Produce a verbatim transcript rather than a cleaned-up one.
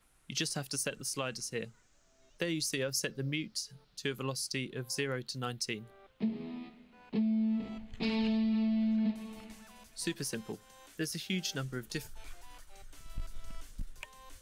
You just have to set the sliders here. There you see I've set the mute to a velocity of zero to nineteen. Super simple. There's a huge number of different